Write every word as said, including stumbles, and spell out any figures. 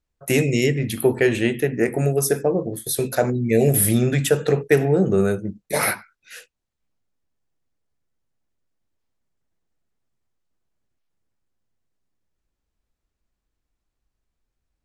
bater nele de qualquer jeito, ele é como você falou, como se fosse um caminhão vindo e te atropelando, né? Pá!